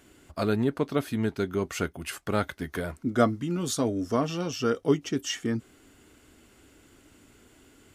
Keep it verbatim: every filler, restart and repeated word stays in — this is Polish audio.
ale nie potrafimy tego przekuć w praktykę. Gambino zauważa, że Ojciec Święty